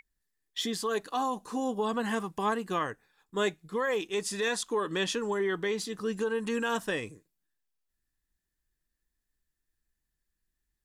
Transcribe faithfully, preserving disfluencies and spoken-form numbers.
She's like, oh, cool. Well, I'm going to have a bodyguard. I'm like, great. It's an escort mission where you're basically going to do nothing.